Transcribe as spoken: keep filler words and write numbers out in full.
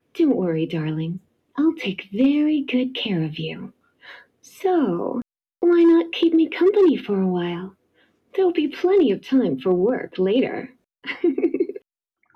Don't worry, darling. I'll take very good care of you. So, why not keep me company for a while? There'll be plenty of time for work later.